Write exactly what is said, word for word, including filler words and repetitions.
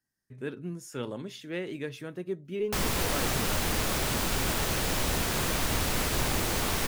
sıralamış ve Iga Świątek'e birinci